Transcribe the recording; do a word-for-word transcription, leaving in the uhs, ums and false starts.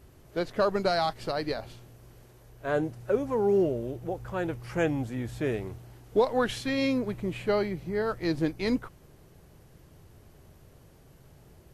That's carbon dioxide, yes. And overall, what kind of trends are you seeing? What we're seeing, we can show you here, is an increase